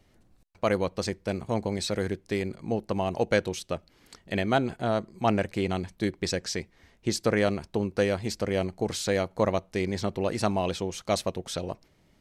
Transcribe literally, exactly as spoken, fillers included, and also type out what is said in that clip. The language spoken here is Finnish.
Pari vuotta sitten Hongkongissa ryhdyttiin muuttamaan opetusta enemmän Manner-Kiinan tyyppiseksi. Historian tunteja, historian kursseja korvattiin niin sanotulla isänmaallisuuskasvatuksella.